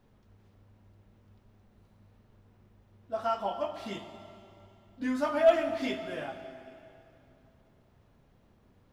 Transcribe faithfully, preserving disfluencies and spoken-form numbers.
ราคาของก็ผิดดิวซัพพลายเออร์ยังผิดเลยอะ